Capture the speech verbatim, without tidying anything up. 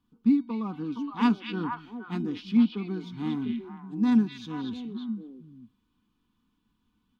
people of his pasture and the sheep of his hand. And then it says,